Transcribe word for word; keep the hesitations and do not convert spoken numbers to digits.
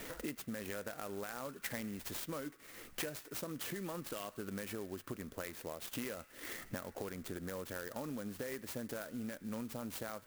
Its measure that allowed trainees to smoke just some two months after the measure was put in place last year. Now, according to the military on Wednesday, the centre in Nonsan South